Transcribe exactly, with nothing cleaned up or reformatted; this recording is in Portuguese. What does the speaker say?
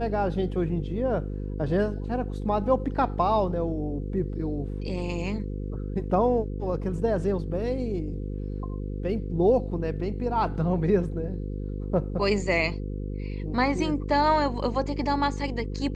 pegar a gente hoje em dia, a gente era acostumado a ver o Pica-Pau, né? O, o... É. Então, aqueles desenhos bem, bem louco, né? Bem piradão mesmo, né? Pois é. Mas então, eu, eu vou ter que dar uma saída aqui,